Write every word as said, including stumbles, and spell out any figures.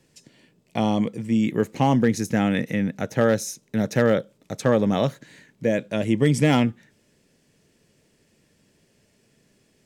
um, the Rav Palm brings this down in, in Ataras in Atara Atara Lamelech that uh, he brings down